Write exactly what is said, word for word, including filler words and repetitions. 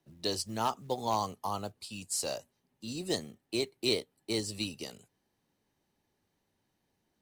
does not belong on a pizza, even it it is vegan.